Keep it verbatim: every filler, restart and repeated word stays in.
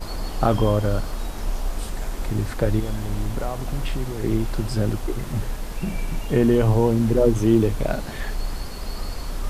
Agora, que ele ficaria meio bravo contigo aí, tu dizendo que ele errou em Brasília, cara.